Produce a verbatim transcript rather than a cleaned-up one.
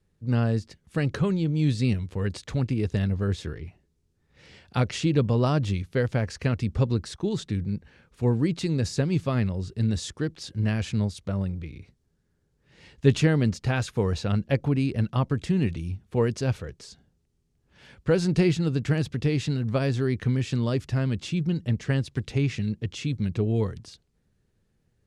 recognized Franconia Museum for its twentieth anniversary. Akshita Balaji, Fairfax County Public School student, for reaching the semifinals in the Scripps National Spelling Bee. The Chairman's Task Force on Equity and Opportunity for its efforts. Presentation of the Transportation Advisory Commission Lifetime Achievement and Transportation Achievement Awards.